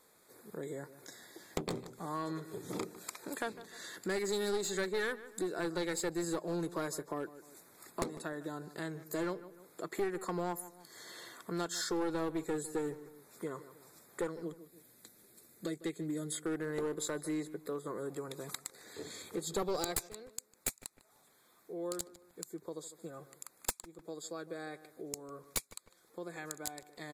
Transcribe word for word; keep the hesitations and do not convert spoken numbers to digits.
right here. Um, okay. Magazine releases right here. Like I said, this is the only plastic part of the entire gun, and they don't appear to come off. I'm not sure though, because they, you know, they don't look like they can be unscrewed anywhere besides these, but those don't really do anything. It's double action, or if you pull the, you know, you can pull the slide back or pull the hammer back, and